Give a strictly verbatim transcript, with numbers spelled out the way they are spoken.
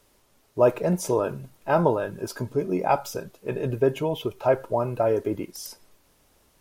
Like insulin, amylin is completely absent in individuals with type one diabetes.